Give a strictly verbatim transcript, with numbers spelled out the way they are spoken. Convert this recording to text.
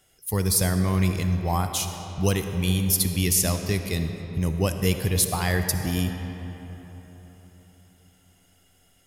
for the ceremony and watch what it means to be a Celtic and, you know, what they could aspire to be.